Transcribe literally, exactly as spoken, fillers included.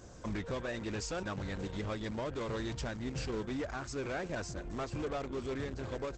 آمریکا و انگلستان نمایندگی‌های ما دارای چندین شعبه اخذ رأی هستند. مسئول برگزاری انتخابات